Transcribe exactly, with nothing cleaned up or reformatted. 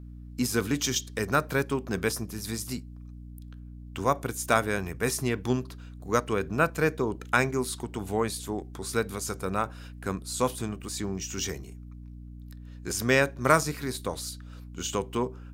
и завличащ една трета от небесните звезди. Това представя небесния бунт, когато една трета от ангелското войнство последва Сатана към собственото си унищожение. Змеят мрази Христос, защото